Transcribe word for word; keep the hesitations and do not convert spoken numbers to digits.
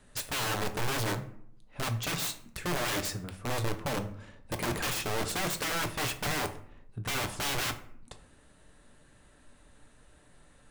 His fire with the lizard held just two legs of a frozen pole. The concussion was so stung the fish both that they were flat out.